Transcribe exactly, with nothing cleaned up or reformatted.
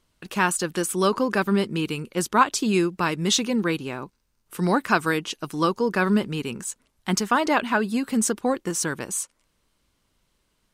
The podcast of this local government meeting is brought to you by Michigan Radio. For more coverage of local government meetings and to find out how you can support this service,